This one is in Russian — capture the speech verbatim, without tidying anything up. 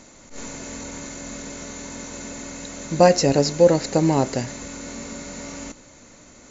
батя разбор автомата